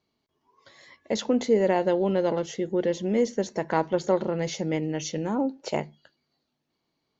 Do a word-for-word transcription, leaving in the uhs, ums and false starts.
És considerada una de les figures més destacables del Renaixement nacional txec.